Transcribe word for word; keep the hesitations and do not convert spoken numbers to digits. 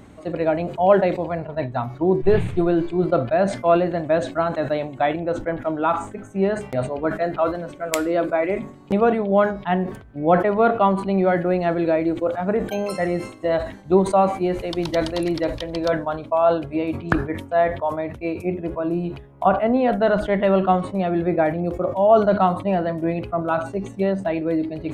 regarding all type of entrance exam. Through this you will choose the best college and best branch, as I am guiding the student from last six years. Yes, over ten thousand students already have guided. Whenever you want and whatever counseling you are doing, I will guide you for everything. That is uh, JOSA, C S A B, J A C Delhi, J A C Chandigarh, Manipal, V I T, BITSAT, COMET, A E E E, or any other state level counseling. I will be guiding you for all the counseling, as I am doing it from last six years. Sidewise you can check